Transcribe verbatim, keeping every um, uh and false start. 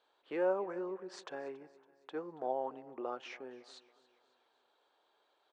Here will we stay till morning blushes.